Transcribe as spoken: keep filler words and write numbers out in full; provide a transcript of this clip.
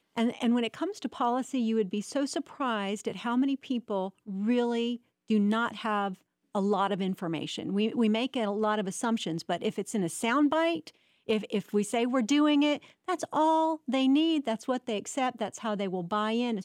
And, and when it comes to policy, you would be so surprised at how many people really do not have a lot of information. We we make a lot of assumptions, but if it's in a soundbite, if if we say we're doing it, that's all they need. That's what they accept. That's how they will buy in.